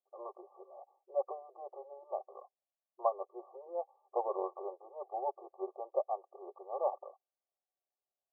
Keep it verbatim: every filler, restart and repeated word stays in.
Notissima. La pajudėta nei metro. Mano prisimė, pavaros grandinė buvo pritvirtinta ant priekinio rato.